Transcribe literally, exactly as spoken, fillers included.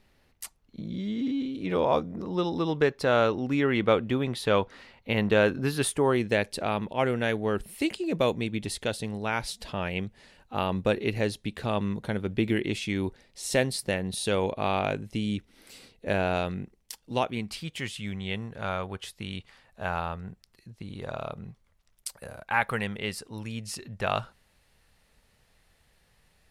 you know, a little little bit uh, leery about doing so. And uh, this is a story that um, Otto and I were thinking about maybe discussing last time, um, but it has become kind of a bigger issue since then. So uh, the um, Latvian Teachers Union, uh, which the um, the um, uh, acronym is LEADSDA,